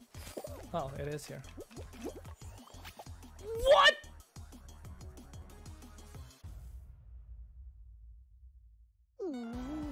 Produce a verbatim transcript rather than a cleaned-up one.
Oh, it is here. What?